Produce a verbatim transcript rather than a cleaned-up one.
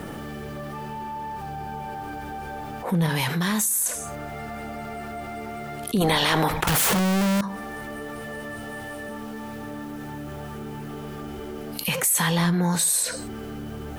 Una vez más, inhalamos profundo, exhalamos